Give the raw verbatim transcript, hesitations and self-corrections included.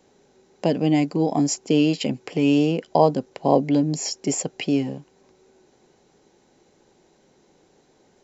but when I go on stage and play all the problems disappear